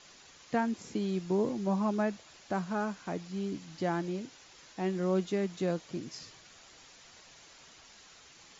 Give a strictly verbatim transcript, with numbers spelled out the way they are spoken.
Tan Cebu, Mohammad Taha Haji Jamil, and Roger Jerkins.